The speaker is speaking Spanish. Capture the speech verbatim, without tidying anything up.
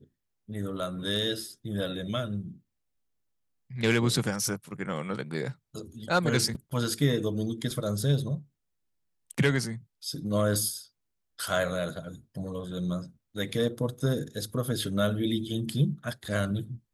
Ni de holandés, ni de alemán. Yo le puse francés porque no, no tengo idea. Y, Ah, mira, Pues, sí. pues es que Dominique es francés, ¿no? Creo que sí. Sí, no es Jaime como los demás. ¿De qué deporte es profesional Billie Jean King? Acá,